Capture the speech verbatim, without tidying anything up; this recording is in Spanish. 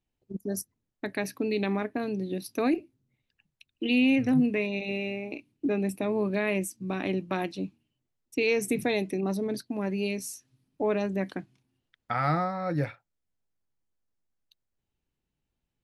Entonces, acá es Cundinamarca donde yo estoy y Ujú. donde, donde está Boga es Va- el Valle. Sí, es diferente, es más o menos como a diez horas de acá. Ah, ya.